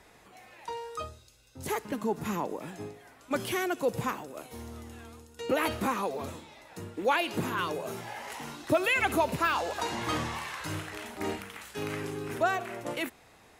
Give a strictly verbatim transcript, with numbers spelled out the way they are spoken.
Technical power, mechanical power, black power, white power, political power. But if